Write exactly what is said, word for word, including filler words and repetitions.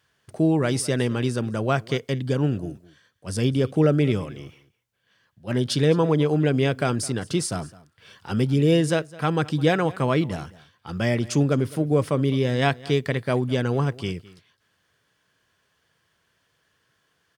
Mkuu rais anayemaliza muda wake Edgar Lungu kwa zaidi ya kula milioni. Bwana Hichilema mwenye umri wa miaka hamsini na tisa amejieleza kama kijana wa kawaida ambaye alichunga mifugo wa familia yake katika ujana wake